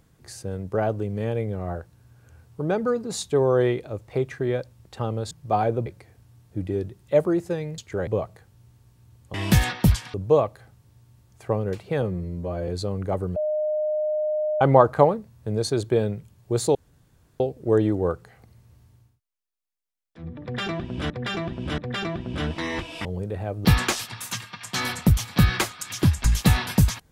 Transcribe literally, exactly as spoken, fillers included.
and Bradley Manning are, remember the story of Patriot Thomas by the Bike, who did everything straight. Book. The book thrown at him by his own government. I'm Mark Cohen, and this has been Whistle Where You Work. Only to have the